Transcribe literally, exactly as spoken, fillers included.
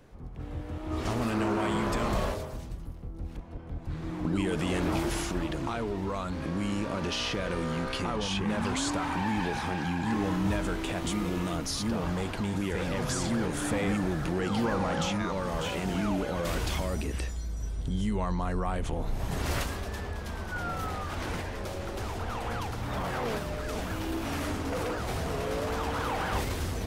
I want to know why you don't. We are the enemy of freedom. I will run. We are the shadow you can't I will share. never stop. We will hunt you. You will never catch me. You will not stop. You will make me we fail. Are you will fail. We will break you. Are my you are our enemy. You are our target. You are my rival.